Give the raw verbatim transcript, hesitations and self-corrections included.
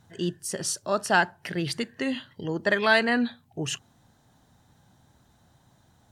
itses? Oot sä kristitty, luterilainen, usko?